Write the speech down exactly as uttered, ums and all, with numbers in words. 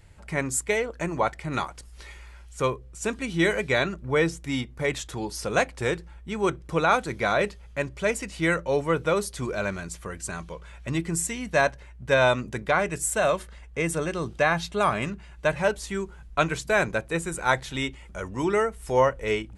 can scale and what cannot. So simply here again, with the page tool selected, you would pull out a guide and place it here over those two elements, for example. And you can see that the, um, the guide itself is a little dashed line that helps you understand that this is actually a ruler for a